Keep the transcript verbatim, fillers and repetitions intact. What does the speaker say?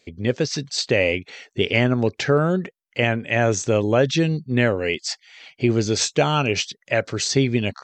magnificent stag, the animal turned, and as the legend narrates, he was astonished at perceiving a